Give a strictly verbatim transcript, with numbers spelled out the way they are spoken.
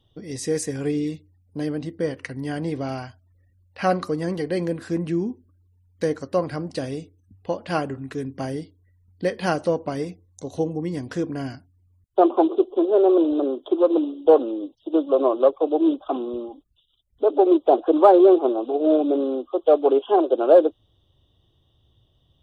โดยเอเชียเสรีในวันที่แปดกันยายนนี้ว่าท่านก็ยังอยากได้เงินคืนอยู่แต่ก็ต้องทำใจเพราะถ้าดุนเกินไปและถ้าต่อไปก็คงบ่มีหยังคืบหน้าตามความคิดถึงนั้นมันมันคิดว่ามันบ่นลึกแล้วเนาะแล้วก็บ่มีทำแล้วบ่มีการเคลื่อนไหวหยังหั่นน่ะบ่ฮู้มันเขาจะบริหารกันได้